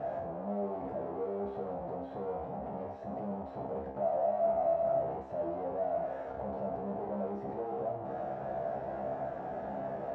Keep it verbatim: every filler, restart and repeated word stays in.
muy caluroso, entonces me sentí mucho prestada a que saliera constantemente con la bicicleta.